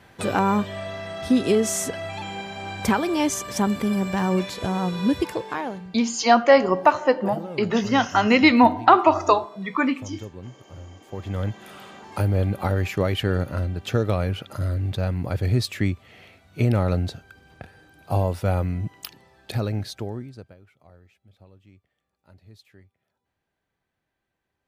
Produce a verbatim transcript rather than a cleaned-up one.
Uh, he is telling us something about uh, Mythical Ireland. Il s'y intègre parfaitement et devient un élément important du collectif. forty-nine. I'm an Irish writer and a tour guide, and um, I have a history in Ireland of um, telling stories about Irish mythology and history.